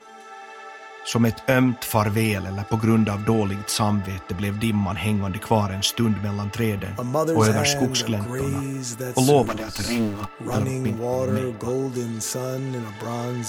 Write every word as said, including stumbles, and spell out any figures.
Som ett ömt farväl eller på grund av dåligt samvete blev dimman hängande kvar en stund mellan träden och över skogsgläntorna och lovade att ringa eller